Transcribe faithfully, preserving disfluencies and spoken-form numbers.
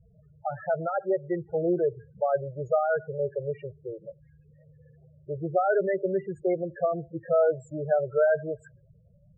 uh, have not yet been polluted by the desire to make a mission statement. The desire to make a mission statement comes because you have a graduate